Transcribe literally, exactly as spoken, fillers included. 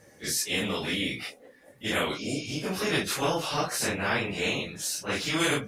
who's in the league, you know, he, he completed twelve hucks in nine games. Like, he would have